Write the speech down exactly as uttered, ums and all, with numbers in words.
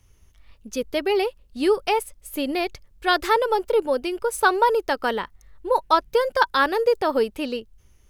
ଯେତେବେଳେ U S senate ପ୍ରଧାନମନ୍ତ୍ରୀ ମୋଦିଙ୍କୁ ସମ୍ମାନିତ କଲା, ମୁଁ ଅତ୍ୟନ୍ତ ଆନନ୍ଦିତ ହୋଇଥିଲି।